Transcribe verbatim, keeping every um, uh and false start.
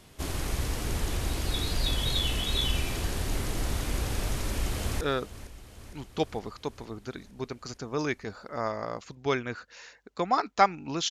Ну, топових, топових, будемо казати, великих а, футбольних команд, там лише